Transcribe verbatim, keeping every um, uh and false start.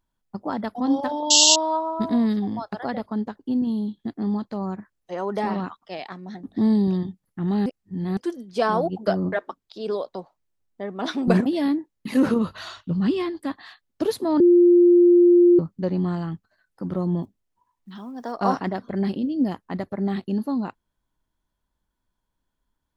Aku ada kontak. Oh, Mm-mm, motor aku ada. ada kontak ini, mm-mm, motor. Ya udah, oke okay, aman. Hmm, aman. Nah, itu jauh gitu. Gak berapa kilo tuh dari Malang? Lumayan, lumayan Kak. Terus mau dari Malang ke Bromo? Nah, nggak tahu. Oh. Uh, ada pernah ini nggak? Ada pernah info nggak?